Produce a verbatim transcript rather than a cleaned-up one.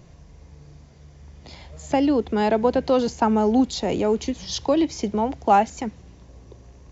салют моя работа тоже самая лучшая я учусь в школе в седьмом классе